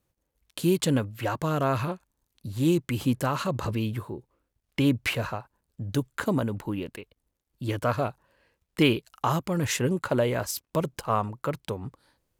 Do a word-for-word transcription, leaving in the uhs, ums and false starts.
केचन व्यापाराः ये पिहिताः भवेयुः तेभ्यः दुःखमनुभूयते, यतः ते आपणशृङ्खलया स्पर्धां कर्तुं